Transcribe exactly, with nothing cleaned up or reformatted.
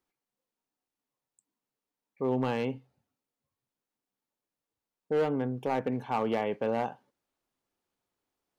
รู้ไหมเรื่องนั้นกลายเป็นข่าวใหญ่ไปละ